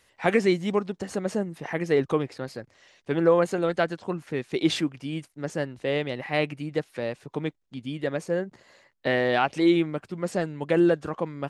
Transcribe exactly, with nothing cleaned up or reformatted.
حاجه زي دي برضو بتحصل مثلا في حاجه زي الكوميكس مثلا. فاهم اللي هو مثلا لو انت هتدخل في في ايشو جديد مثلا، فاهم يعني حاجه جديده في في كوميك جديده مثلا، آه، هتلاقي مكتوب مثلا مجلد رقم